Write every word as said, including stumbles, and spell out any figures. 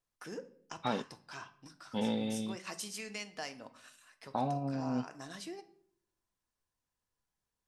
クアパーはい。トか、なんかえすごいー、はちじゅうねんだいの曲とあか、ななじゅうねん